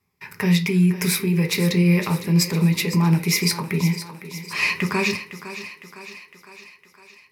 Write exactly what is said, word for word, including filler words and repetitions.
Každý tu svůj večeři a ten stromeček má na ty svý skupině. Dokáže, dokáže, dokáže, dokáže.